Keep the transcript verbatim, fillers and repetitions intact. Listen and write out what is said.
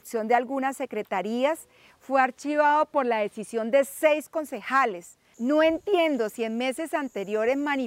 de algunas secretarías, fue archivado por la decisión de seis concejales. No entiendo si en meses anteriores manifestaron